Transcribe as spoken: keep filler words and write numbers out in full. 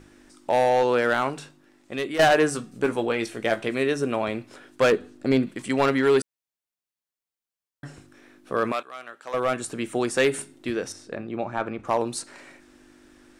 all the way around. And it, yeah, it is a bit of a ways for gaffer tape. I mean, it is annoying, but I mean, if you want to be really for a mud run or color run just to be fully safe, do this, and you won't have any problems.